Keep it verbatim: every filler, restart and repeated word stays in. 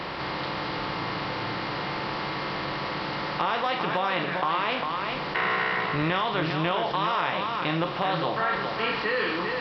I'd like to buy an eye. No, there's no eye in the puzzle.